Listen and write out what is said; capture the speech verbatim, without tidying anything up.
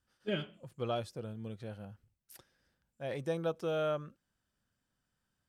Ja. Of beluisteren, moet ik zeggen. Nee, ik denk dat... Uh,